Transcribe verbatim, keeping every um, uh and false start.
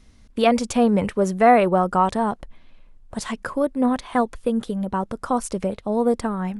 The entertainment was very well got up, but I could not help thinking about the cost of it all the time.